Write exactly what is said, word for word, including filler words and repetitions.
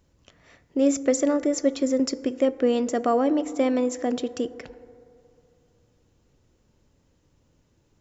These personalities were chosen to pick their brains about what makes them and this country tick.